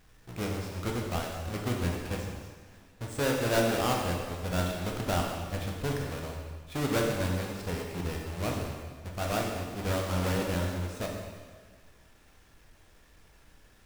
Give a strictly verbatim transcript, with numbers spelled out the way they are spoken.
gives good advice and a good many kisses, and said that as her object was that I should look about and should think a little, she would recommend me to stay a few days in London, if I liked it, either on my way down to the south